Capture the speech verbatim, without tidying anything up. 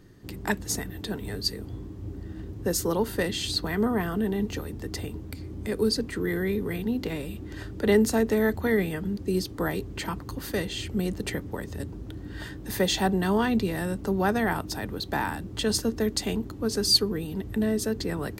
at the San Antonio Zoo. This little fish swam around and enjoyed the tank. It was a dreary, rainy day, but inside their aquarium, these bright, tropical fish made the trip worth it. The fish had no idea that the weather outside was bad, just that their tank was as serene and as idyllic